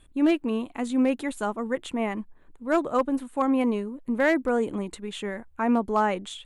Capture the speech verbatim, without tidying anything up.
You make me, as you make yourself, a rich man. The world opens before me anew, and very brilliantly, to be sure. I am obliged.